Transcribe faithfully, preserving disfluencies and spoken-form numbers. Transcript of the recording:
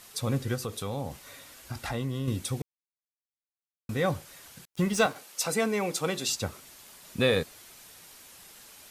전해드렸었죠. 아, 다행히 조금인데요. 김 기자, 자세한 내용 전해주시죠. 네.